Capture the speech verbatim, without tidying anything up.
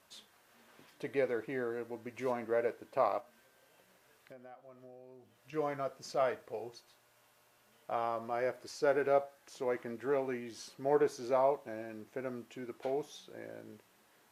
together here. It will be joined right at the top, and that one will join at the side posts. Um, I have to set it up so I can drill these mortises out and fit them to the posts, and